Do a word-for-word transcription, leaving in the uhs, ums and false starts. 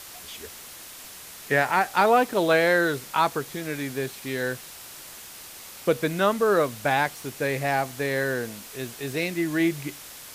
this year. Yeah, I, I like Allaire's opportunity this year, but the number of backs that they have there, and is, is Andy Reid